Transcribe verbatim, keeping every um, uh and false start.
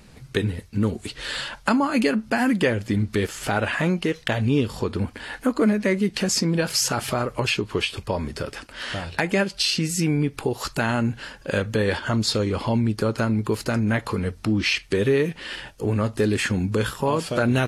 به نوعی. اما اگر برگردیم به فرهنگ غنی خودمون، نکنه اگه کسی میرفت سفر آشو پشت و پا میدادن، بله. اگر چیزی میپختن به همسایه ها میدادن، میگفتن نکنه بوش بره، اونا دلشون بخواد و نه